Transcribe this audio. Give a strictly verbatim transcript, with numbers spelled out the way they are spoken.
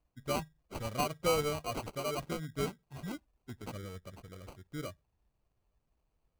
Chica, cerrar todo, aceptar a la gente, y te sale de cárcel a la escritura.